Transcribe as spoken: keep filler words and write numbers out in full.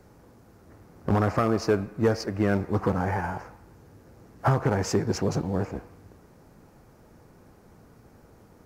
And when I finally said, yes, again, look what I have. How could I say this wasn't worth it?